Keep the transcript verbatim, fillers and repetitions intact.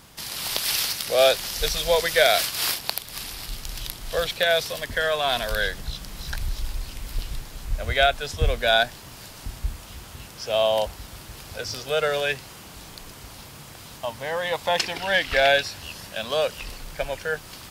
But this is what we got. First cast on the Carolina rigs. And we got this little guy. So this is literally a very effective rig, guys. And look, come up here.